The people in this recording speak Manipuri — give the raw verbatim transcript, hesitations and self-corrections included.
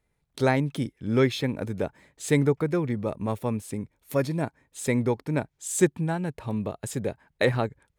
ꯀ꯭ꯂꯥꯏꯟꯠꯀꯤ ꯂꯣꯏꯁꯪ ꯑꯗꯨꯗ ꯁꯦꯡꯗꯣꯛꯀꯗꯧꯔꯤꯕ ꯃꯐꯝꯁꯤꯡ ꯐꯖꯅ ꯁꯦꯡꯗꯣꯛꯇꯨꯅ ꯁꯤꯠ ꯅꯥꯟꯅ ꯊꯝꯕ ꯑꯁꯤꯗ ꯑꯩꯍꯥꯛ